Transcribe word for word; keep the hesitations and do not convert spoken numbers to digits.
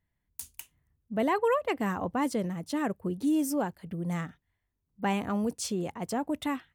Balaguro daga Obaja na jihar Kogi zuwa Kaduna. Bayan an wuce a Jakuta